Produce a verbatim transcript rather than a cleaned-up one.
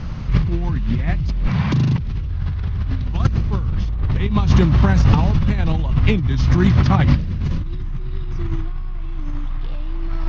Or yet? But first, they must impress our panel of industry titans.